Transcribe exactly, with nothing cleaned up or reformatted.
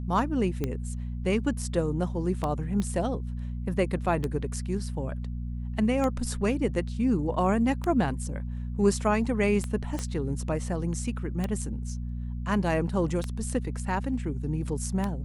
My belief is they would stone the Holy Father himself if they could find a good excuse for it, and they are persuaded that you are a necromancer who is trying to raise the pestilence by selling secret medicines, and I am told your specifics have in truth an evil smell.